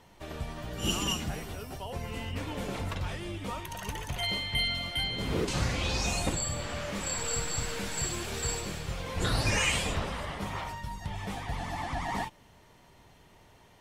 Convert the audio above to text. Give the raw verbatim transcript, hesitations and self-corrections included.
大财神保你一路财源滚。